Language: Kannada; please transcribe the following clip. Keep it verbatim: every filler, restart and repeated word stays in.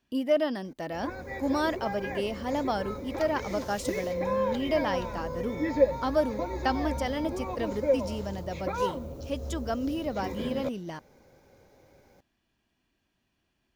ಇದರ ನಂತರ ಕುಮಾರ್ ಅವರಿಗೆ ಹಲವಾರು ಇತರ ಅವಕಾಶಗಳನ್ನು ನೀಡಲಾಯಿತಾದರೂ, ಅವರು ತಮ್ಮ ಚಲನಚಿತ್ರ ವೃತ್ತಿಜೀವನದ ಬಗ್ಗೆ ಹೆಚ್ಚು ಗಂಭೀರವಾಗಿ ಇರಲಿಲ್ಲ.